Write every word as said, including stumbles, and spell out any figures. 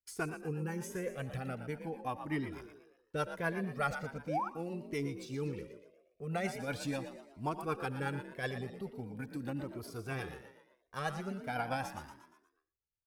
सन् उन्नाइस सय अन्ठानब्बेको अप्रिलमा तत्कालीन राष्ट्रपति ओङ तेङ चियोङले उन्नाइस वर्षीय मत्वकन्नान कालिमुत्तूको मृत्युदण्डको सजायलाई आजीवन कारावासमा